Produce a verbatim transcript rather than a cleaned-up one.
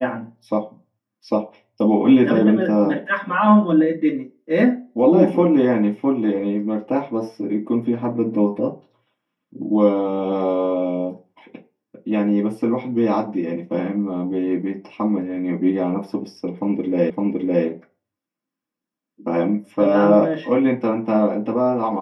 يعني. صح. صح. طب وقول لي، طب طيب انت انت. مر- مرتاح معاهم ولا ايه الدنيا ايه؟ والله قول. فل يعني، فل يعني مرتاح، بس يكون في حبة ضغوطات و يعني بس الواحد بيعدي يعني، فاهم، بي... بيتحمل يعني وبيجي على نفسه، بس الحمد لله الحمد لله يعني. فاهم. طب يا عم ماشي. فقول لي انت انت انت بقى